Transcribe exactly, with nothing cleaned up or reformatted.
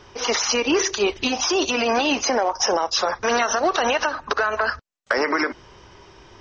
Все риски идти или не идти на вакцинацию. Меня зовут Анета Бганда. Они были